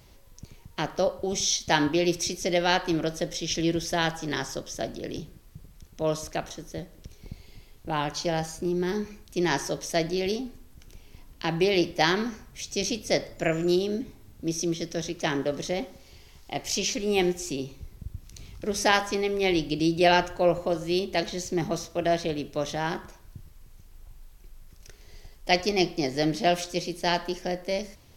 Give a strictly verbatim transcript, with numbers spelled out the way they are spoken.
A to už tam byli v třicet devátém roce, přišli Rusáci, nás obsadili. Polska přece válčila s nima, ty nás obsadili a byli tam v čtyřicet prvním, myslím, že to říkám dobře, přišli Němci. Rusáci neměli kdy dělat kolchozy, takže jsme hospodařili pořád. Tatínek mě zemřel v čtyřicátých letech